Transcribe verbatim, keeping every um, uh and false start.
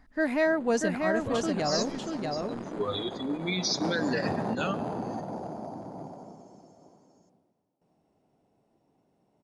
Her hair was Her an hair artificial, was an yellow. artificial yellow.